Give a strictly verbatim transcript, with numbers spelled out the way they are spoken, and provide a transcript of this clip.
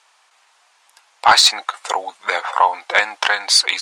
Passing through the front entrance is